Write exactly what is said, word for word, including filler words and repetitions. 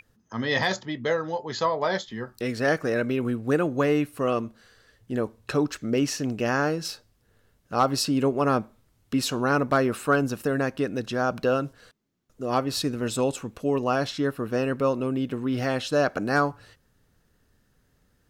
I mean, it has to be better than what we saw last year. Exactly. And I mean, we went away from, you know, Coach Mason guys. Obviously, you don't want to be surrounded by your friends if they're not getting the job done. Obviously, the results were poor last year for Vanderbilt. No need to rehash that. But now,